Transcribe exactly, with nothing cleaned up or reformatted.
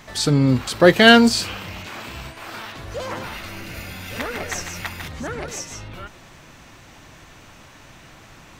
some spray cans. Nice. Nice.